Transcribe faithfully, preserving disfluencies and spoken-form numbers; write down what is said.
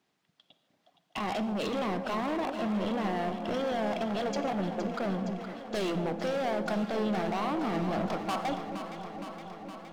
À, em nghĩ là có đó, em nghĩ là cái, ơ em nghĩ là chắc là mình cũng cần tìm một cái, ơ, công ty nào đó mà nhận thực tập ấy.